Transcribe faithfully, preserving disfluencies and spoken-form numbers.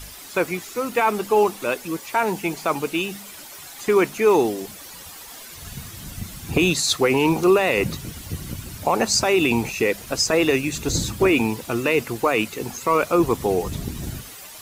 So if you threw down the gauntlet, you were challenging somebody to a duel. He's swinging the lead. On a sailing ship, a sailor used to swing a lead weight and throw it overboard.